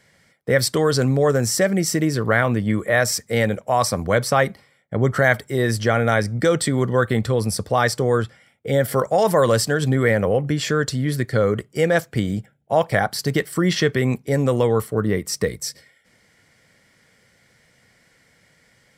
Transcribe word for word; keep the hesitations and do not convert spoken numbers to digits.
They have stores in more than seventy cities around the U S and an awesome website. And Woodcraft is John and I's go-to woodworking tools and supply stores. And for all of our listeners, new and old, be sure to use the code M F P, all caps, to get free shipping in the lower forty-eight states.